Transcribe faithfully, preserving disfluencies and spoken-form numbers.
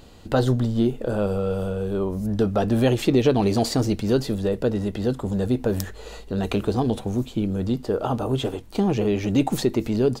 pas oublier euh, de, bah, de vérifier déjà dans les anciens épisodes si vous n'avez pas des épisodes que vous n'avez pas vus. Il y en a quelques-uns d'entre vous qui me dites « Ah bah oui, j'avais, tiens, je découvre cet épisode,